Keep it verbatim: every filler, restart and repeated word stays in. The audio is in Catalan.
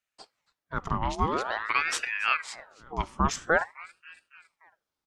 A través de les membranes ciliars de fòsfor